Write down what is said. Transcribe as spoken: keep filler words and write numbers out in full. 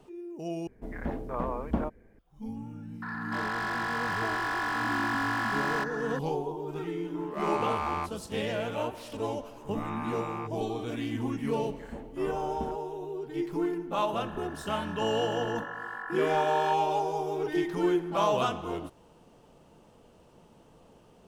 Das Heer auf Stroh, und jo, hoderi, huljo, jo, die Kuhn Bauern bumsen do, jo, die Kuhn Bauern bumsen.